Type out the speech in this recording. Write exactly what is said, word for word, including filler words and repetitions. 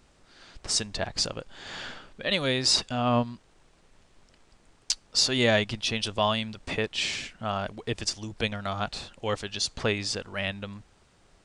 the syntax of it. But anyways, um, so yeah, you can change the volume, the pitch, uh, if it's looping or not, or if it just plays at random.